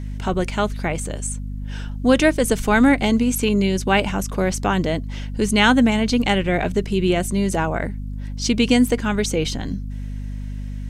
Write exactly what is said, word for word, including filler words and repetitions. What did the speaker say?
public health crisis. Woodruff is a former N B C News White House correspondent who's now the managing editor of the P B S NewsHour. She begins the conversation.